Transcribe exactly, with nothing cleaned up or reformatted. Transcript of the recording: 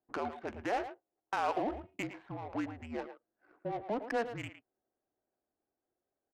Causalidad, aún es un buen día. Un podcast dirigido